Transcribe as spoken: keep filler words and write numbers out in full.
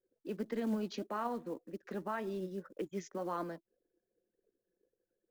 і, витримуючи паузу, відкриває їх зі словами: